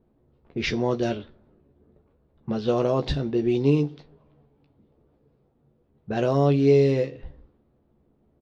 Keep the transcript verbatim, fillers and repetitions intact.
که شما در مزارات هم ببینید، برای